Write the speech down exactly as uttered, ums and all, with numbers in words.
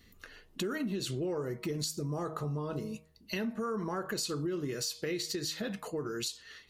During his war against the Marcomanni, Emperor Marcus Aurelius based his headquarters